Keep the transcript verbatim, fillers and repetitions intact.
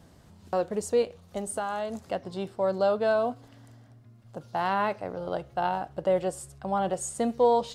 Oh, they're pretty sweet. Inside, got the G four logo. The back, I really like that. But they're just, I wanted a simple